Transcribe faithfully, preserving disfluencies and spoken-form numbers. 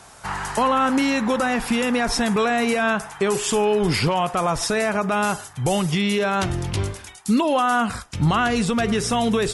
Olá, amigo da F M Assembleia, eu sou J. Lacerda, bom dia. No ar, mais uma edição do